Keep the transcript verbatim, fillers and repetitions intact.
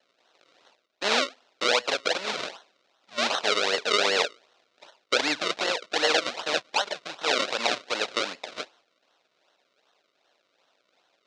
Y otro permiso. Dice, eh, permitir que, que la mujer pague sus reuniones telefónicas.